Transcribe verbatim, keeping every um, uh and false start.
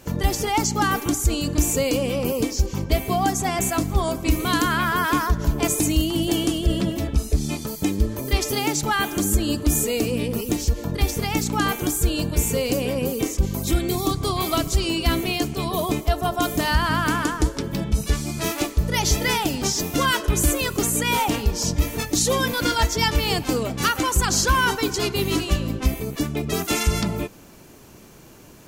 três, três, quatro, cinco, seis. Depois é só confirmar. É sim. três, três, quatro, cinco, seis. três, três, quatro, cinco, seis. Junho do loteamento, eu vou votar. três, três, quatro, cinco, seis. Junho do loteamento, a força jovem de Ibimirim.